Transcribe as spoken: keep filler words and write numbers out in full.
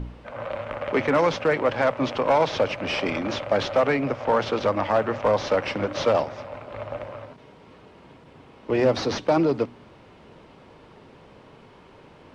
We can illustrate what happens to all such machines by studying the forces on the hydrofoil section itself. We have suspended the